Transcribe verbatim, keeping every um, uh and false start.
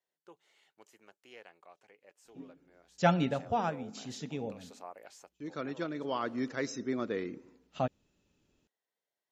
将你的话语启示给我们。主求你將你嘅話語啟示俾我哋。